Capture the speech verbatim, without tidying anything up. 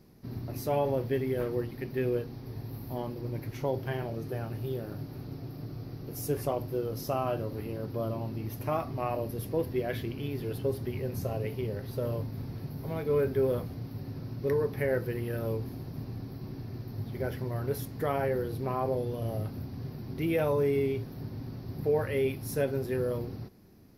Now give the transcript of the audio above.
I saw a video where you could do it on when the control panel is down here. It sits off to the side over here, but on these top models it's supposed to be actually easier. It's supposed to be inside of here. So I'm going to go ahead and do a little repair video so you guys can learn. This dryer is model uh, D L E four eight seven zero